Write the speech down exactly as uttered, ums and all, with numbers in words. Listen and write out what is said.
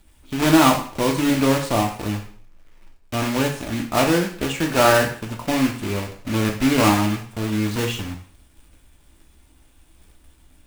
He went out, closing the door softly, and with an utter disregard for the cornfield, made a beeline for the musician.